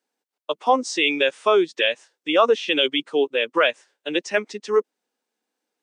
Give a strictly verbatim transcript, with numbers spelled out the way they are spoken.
Upon seeing their foe's death, the other shinobi caught their breath, and attempted to repel